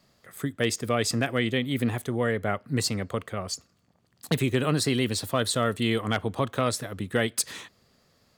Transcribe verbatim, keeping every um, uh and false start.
a fruit-based device, and that way you don't even have to worry about missing a podcast. If you could honestly leave us a five-star review on Apple Podcasts, that would be great.